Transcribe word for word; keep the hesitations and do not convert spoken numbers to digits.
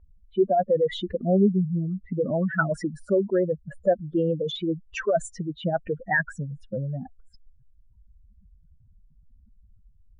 She thought that if she could only get him to their own house, he was so great at the step gained that she would trust to the chapter of accidents for the next.